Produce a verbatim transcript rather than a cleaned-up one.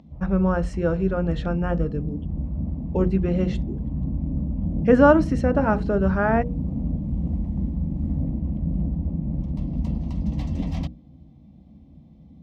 سهم ما سیاهی را نشان نداده بود. اردیبهشت بود. هزار و سیصد و هفتاد و هشت